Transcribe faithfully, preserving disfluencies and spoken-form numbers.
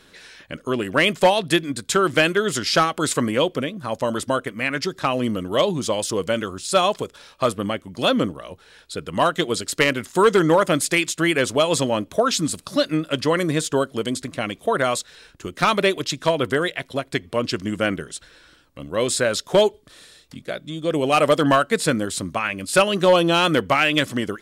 And early rainfall didn't deter vendors or shoppers from the opening. Howe Farmers Market manager Colleen Monroe, who's also a vendor herself with husband Michael Glenn Monroe, said the market was expanded further north on State Street as well as along portions of Clinton adjoining the historic Livingston County Courthouse to accommodate what she called a very eclectic bunch of new vendors. Monroe says, quote, You got you go to a lot of other markets and there's some buying and selling going on. They're buying it from either